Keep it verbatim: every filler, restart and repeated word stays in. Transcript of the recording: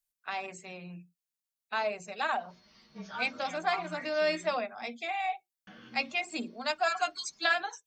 a ese, a ese lado. Entonces ahí es donde uno dice, bueno, hay que, hay que sí, una cosa son tus planos